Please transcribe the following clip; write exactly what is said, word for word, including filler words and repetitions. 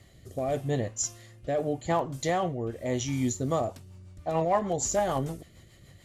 supply of minutes that will count downward as you use them up. An alarm will sound